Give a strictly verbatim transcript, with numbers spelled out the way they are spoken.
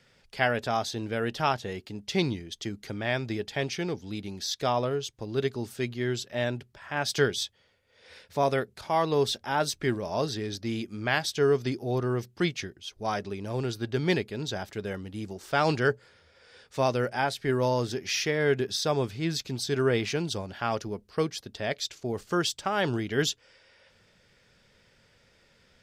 Caritas in Veritate continues to command the attention of leading scholars, political figures, and pastors. Father Carlos Azpiroz is the master of the Order of Preachers, widely known as the Dominicans after their medieval founder. Father Azpiroz shared some of his considerations on how to approach the text for first-time readers.